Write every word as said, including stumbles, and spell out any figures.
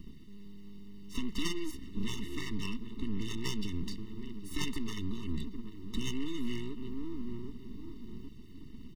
Sometimes they further could be imagined, thought in my mind, to remove you